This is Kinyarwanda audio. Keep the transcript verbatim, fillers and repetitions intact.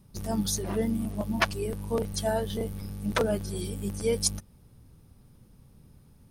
Perezida Museveni wamubwiye ko cyaje imburagihe igihe kitageze